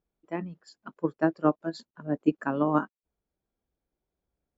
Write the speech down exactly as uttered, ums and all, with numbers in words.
britànics a portar tropes a Batticaloa.